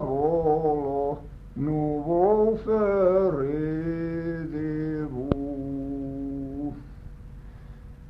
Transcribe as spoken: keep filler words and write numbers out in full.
acolo nu vom feri de